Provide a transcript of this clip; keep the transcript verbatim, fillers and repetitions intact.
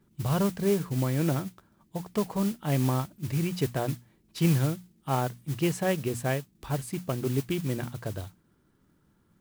ᱵᱷᱟᱨᱚᱛ ᱨᱮ ᱦᱩᱢᱟᱭᱩᱱᱟᱜ ᱚᱠᱛᱚ ᱠᱷᱚᱱ ᱟᱭᱢᱟ ᱫᱷᱤᱨᱤ ᱪᱮᱛᱟᱱ ᱪᱤᱱᱦᱟᱹ ᱟᱨ ᱜᱮᱥᱟᱭ ᱜᱮᱥᱟᱭ ᱯᱷᱟᱨᱥᱤ ᱯᱟᱱᱰᱩᱞᱤᱯᱤ ᱢᱮᱱᱟᱜ ᱟᱠᱟᱫᱟ ᱾